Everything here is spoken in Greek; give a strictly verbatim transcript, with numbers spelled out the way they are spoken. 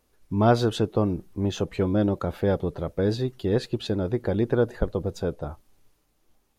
Μάζεψε τον μισοπιωμένο καφέ από το τραπέζι κι έσκυψε να δει καλύτερα τη χαρτοπετσέτα